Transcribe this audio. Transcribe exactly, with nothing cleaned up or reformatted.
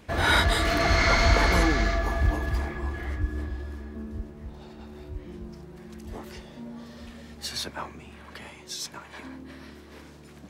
Look, this is about me, okay? This is not you.